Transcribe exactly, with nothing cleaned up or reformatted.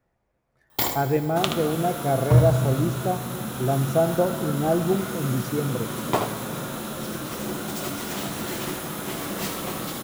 Además de una carrera solista, lanzando un álbum en diciembre.